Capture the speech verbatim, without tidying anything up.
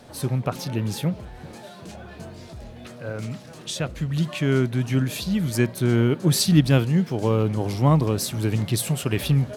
seconde partie de l'émission. Euh, cher public de Dieu le fit, vous êtes aussi les bienvenus pour nous rejoindre si vous avez une question sur les films